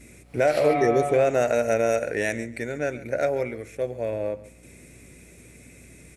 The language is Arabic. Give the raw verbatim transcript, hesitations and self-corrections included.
لا ف قول لي يا باشا، انا انا يعني يمكن انا القهوه اللي بشربها